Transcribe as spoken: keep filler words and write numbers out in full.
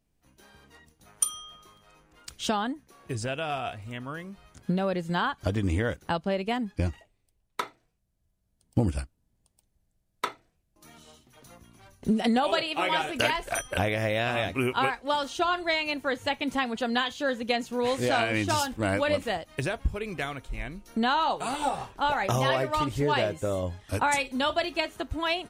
Sean? Is that a hammering? No, it is not. I didn't hear it. I'll play it again. Yeah. One more time. N- nobody oh, even wants to guess? I, I, I, I, All right. Well, Sean rang in for a second time, which I'm not sure is against rules. Yeah, so, I mean, Sean, just, right, what well, is it? Is that putting down a can? No. Oh. All right. Oh, now you're I wrong can hear twice. That, though. All right. Nobody gets the point.